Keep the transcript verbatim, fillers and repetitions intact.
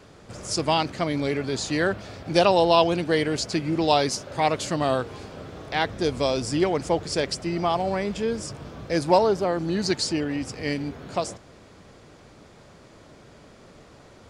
Savant coming later this year, and that'll allow integrators to utilize products from our active uh, Zeo and Focus X D model ranges, as well as our music series in custom.